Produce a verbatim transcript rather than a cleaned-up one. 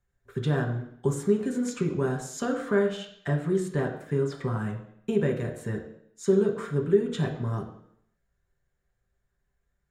The gem, or sneakers and streetwear so fresh, every step feels fly. eBay gets it, so look for the blue checkmark.